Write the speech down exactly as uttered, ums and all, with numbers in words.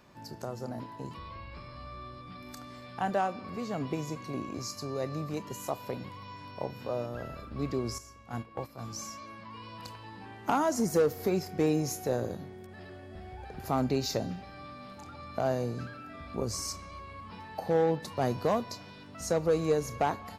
two thousand eight. And our vision basically is to alleviate the suffering of uh, widows and orphans. Ours is a faith-based uh, foundation. I was called by God several years back